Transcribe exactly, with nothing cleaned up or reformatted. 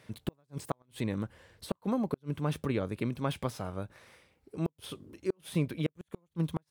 toda a gente está lá no cinema. Só que como é uma coisa muito mais periódica e muito mais passada, uma pessoa, eu sinto, e é por isso que eu gosto muito mais